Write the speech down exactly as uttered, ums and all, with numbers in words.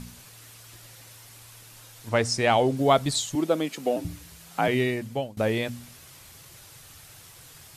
vai ser algo absurdamente bom. Aí, bom, daí